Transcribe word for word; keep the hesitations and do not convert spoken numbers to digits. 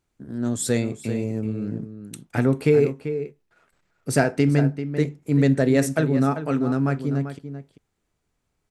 No sé, em, algo que, o sea, te, inven- te inventarías alguna, alguna máquina que